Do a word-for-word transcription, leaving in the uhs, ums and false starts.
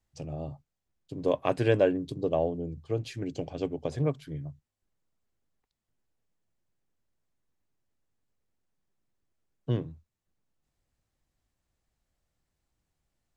있잖아. 좀 더 아드레날린 좀 더 나오는 그런 취미를 좀 가져볼까 생각 중이야. 응.